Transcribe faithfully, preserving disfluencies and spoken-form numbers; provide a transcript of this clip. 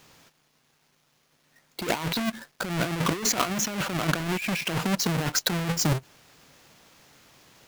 Die Arten können eine große Anzahl von organischen Stoffen zum Wachstum nutzen.